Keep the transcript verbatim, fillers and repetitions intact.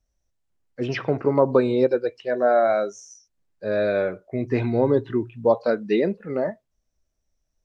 A gente comprou uma banheira daquelas é, com termômetro que bota dentro, né?